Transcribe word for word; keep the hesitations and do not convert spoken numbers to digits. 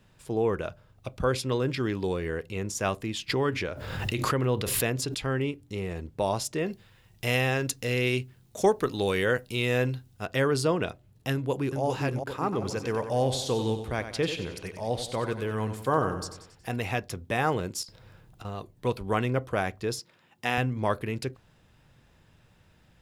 Florida, a personal injury lawyer in Southeast Georgia, a criminal defense attorney in Boston, and a corporate lawyer in uh, Arizona. And what we and all what had we in all common was that they were all solo practitioners. They all started their own firms, and they had to balance uh, both running a practice and marketing to